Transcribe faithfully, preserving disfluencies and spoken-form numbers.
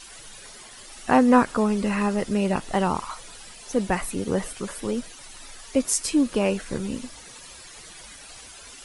"I'm not going to have it made up at all," said Bessie listlessly. "It's too gay for me."